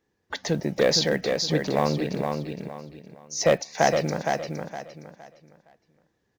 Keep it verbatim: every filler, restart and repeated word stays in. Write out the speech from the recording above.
to the desert, desert with longing, longing, longing, said Fatima, Fatima, Fatima, Fatima.